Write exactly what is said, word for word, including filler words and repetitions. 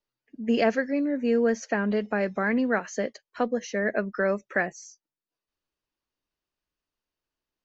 The Evergreen Review was founded by Barney Rossett, publisher of Grove Press.